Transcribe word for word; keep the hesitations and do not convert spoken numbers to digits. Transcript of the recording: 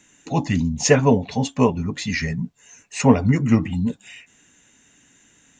Protéines servant au transport de l'oxygène sont la myoglobine,